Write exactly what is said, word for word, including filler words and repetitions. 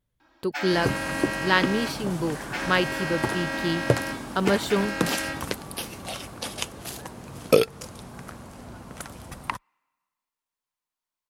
ꯇꯨꯒꯂꯛ ꯂꯥꯟꯃꯤꯁꯤꯡꯕꯨ ꯃꯥꯏꯊꯤꯕ ꯄꯤꯈꯤ ꯑꯃꯁꯨꯡ